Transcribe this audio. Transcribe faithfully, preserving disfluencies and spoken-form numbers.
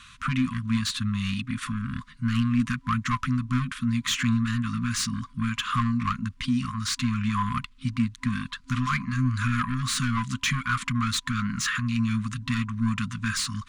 pretty obvious to me before, namely that by dropping the boat from the extreme end of the vessel, where it hung like the pea on the steel yard, he did good. The lightning her also of the two aftermost guns hanging over the dead wood of the vessel